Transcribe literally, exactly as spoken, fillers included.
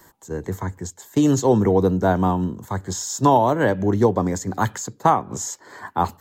att det faktiskt finns områden där man faktiskt snarare borde jobba med sin acceptans. Att